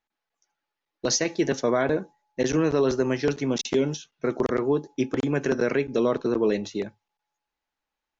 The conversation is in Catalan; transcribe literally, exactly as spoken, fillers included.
La séquia de Favara és una de les de majors dimensions, recorregut i perímetre de reg de l'Horta de València.